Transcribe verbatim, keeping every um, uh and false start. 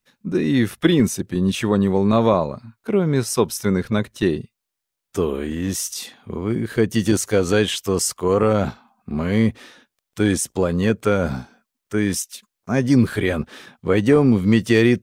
Да и в принципе ничего не волновало, кроме собственных ногтей. «То есть вы хотите сказать, что скоро мы, то есть планета, то есть один хрен, войдем в метеорит